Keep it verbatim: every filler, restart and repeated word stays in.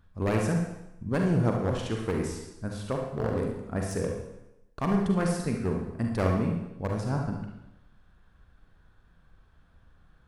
Eliza, when you have washed your face and stopped boiling, I said, come into my sitting room and tell me what has happened.